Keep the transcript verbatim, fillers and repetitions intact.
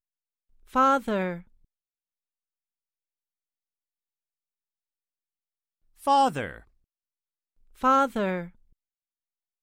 Father. Father. Father.